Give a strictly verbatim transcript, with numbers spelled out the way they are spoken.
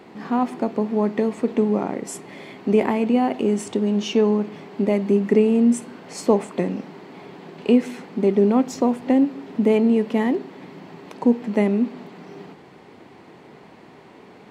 half cup of water for two hours. The idea is to ensure that the grains soften. If they do not soften, then you can cook them